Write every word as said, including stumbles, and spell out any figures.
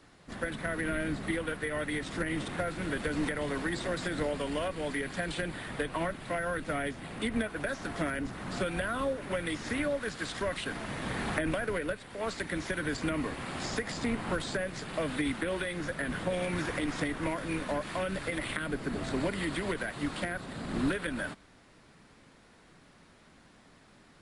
French Caribbean Islands feel that they are the estranged cousin that doesn't get all the resources, all the love, all the attention, that aren't prioritized, even at the best of times. So now when they see all this destruction, and by the way, let's pause to consider this number. sixty percent of the buildings and homes in Saint Martin are uninhabitable. So what do you do with that? You can't live in them.